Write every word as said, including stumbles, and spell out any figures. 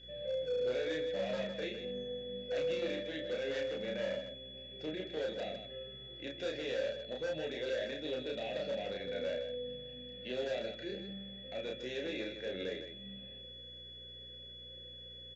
பிறரின் பாராட்டை அங்கீகரிப்பை பெற வேண்டும் என துடிப்போர்தான் இத்தகைய முகமூடிகளை அணிந்து கொண்டு நாடகம் ஆடுகின்றனர். யோவானுக்கு அந்த தேவை இருக்கவில்லை.